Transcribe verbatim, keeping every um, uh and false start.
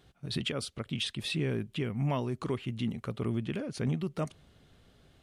Сейчас практически все те малые крохи денег, которые выделяются, они идут там.